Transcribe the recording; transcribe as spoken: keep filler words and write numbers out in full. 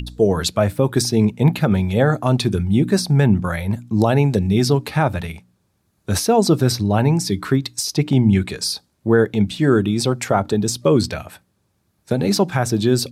spores by focusing incoming air onto the mucous membrane lining the nasal cavity. The cells of this lining secrete sticky mucus, where impurities are trapped and disposed of. The nasal passages